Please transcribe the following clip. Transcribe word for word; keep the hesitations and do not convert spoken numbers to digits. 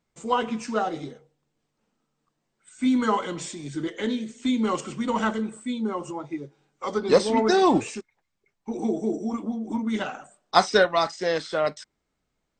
before I get you out of here, female M Cs, are there any females? Because we don't have any females on here other than yes, Lauren. We do. Who, who, who, who, who, who do we have? I said Roxanne Shante.